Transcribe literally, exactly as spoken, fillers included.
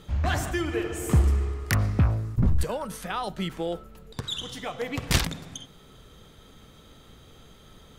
Let's do this! Don't foul people. What you got, baby?